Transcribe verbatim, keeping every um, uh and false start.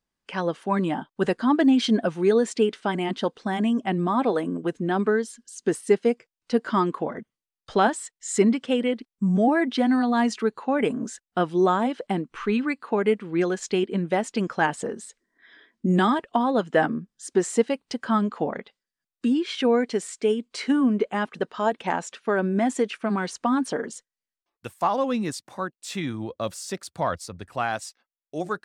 California, with a combination of real estate financial planning and modeling with numbers specific to Concord, plus syndicated, more generalized recordings of live and pre-recorded real estate investing classes. Not all of them specific to Concord. Be sure to stay tuned after the podcast for a message from our sponsors. The following is part two of six parts of the class, Overcoming